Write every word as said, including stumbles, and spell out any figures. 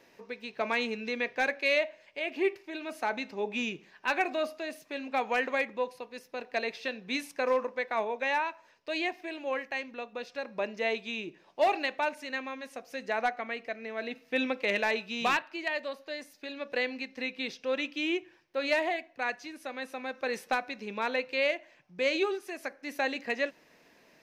रुपए की कमाई हिंदी में करके एक हिट फिल्म साबित होगी। अगर दोस्तों इस फिल्म का वर्ल्ड वाइड बॉक्स ऑफिस पर कलेक्शन बीस करोड़ रुपए का हो गया तो यह फिल्म ऑल टाइम ब्लॉकबस्टर बन जाएगी और नेपाल सिनेमा में सबसे ज्यादा कमाई करने वाली फिल्म कहलाएगी। बात की जाए दोस्तों इस फिल्म प्रेम गीत थ्री की स्टोरी की तो यह एक प्राचीन समय समय पर स्थापित हिमालय के बेयुल से शक्तिशाली खजल